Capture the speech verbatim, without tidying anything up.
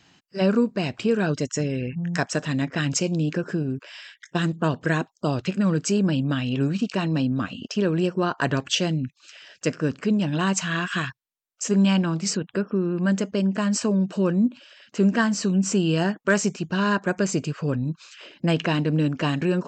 และรูปแบบที่เราจะเจอกับสถานการณ์เช่นนี้ก็คือการตอบรับต่อเทคโนโลยีใหม่ๆหรือวิธีการใหม่ๆที่เราเรียกว่า adoption จะเกิดขึ้นอย่างล่าช้าค่ะซึ่งแน่นอนที่สุดก็คือมันจะเป็นการส่งผลถึงการสูญเสียประสิทธิภาพและประสิทธิผลในการดำเนินการเรื่อง